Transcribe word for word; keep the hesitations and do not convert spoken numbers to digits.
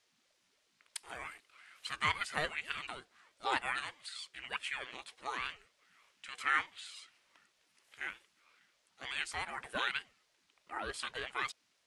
Right, so that is how we handle variants in which you are multiplying two terms. Okay. On the inside we're dividing. We're also going for